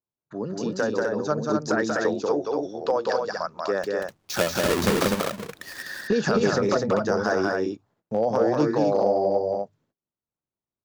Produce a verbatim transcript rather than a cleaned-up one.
本節就係真真製造咗好多人民嘅長期性新聞。呢長期性新聞就係我去呢個